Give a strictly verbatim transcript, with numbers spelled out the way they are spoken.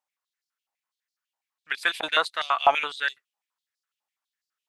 بالفلفل ده يا اسطى اعمله ازاي؟